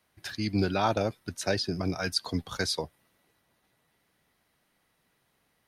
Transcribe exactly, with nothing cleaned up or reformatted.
Getriebene Lader bezeichnet man als Kompressor.